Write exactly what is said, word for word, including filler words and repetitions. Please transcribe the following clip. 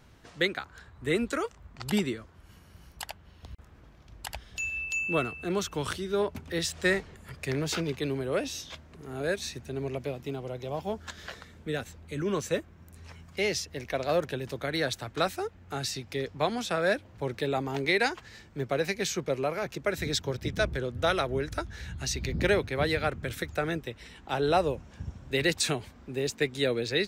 Venga, dentro, vídeo. Bueno, hemos cogido este, que no sé ni qué número es. A ver si tenemos la pegatina por aquí abajo. Mirad, el uno C es el cargador que le tocaría a esta plaza, así que vamos a ver, porque la manguera me parece que es súper larga, aquí parece que es cortita, pero da la vuelta, así que creo que va a llegar perfectamente al lado derecho de este Kia V seis.